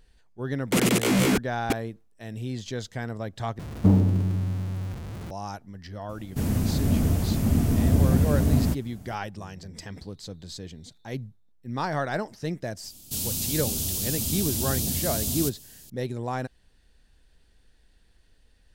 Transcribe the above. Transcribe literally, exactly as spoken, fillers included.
we're going to bring in another guy, and he's just kind of like talking a lot, majority of decisions, and, or, or at least give you guidelines and templates of decisions. I, in my heart, I don't think that's what Tito was doing. I think he was running the show. I think he was making the lineup.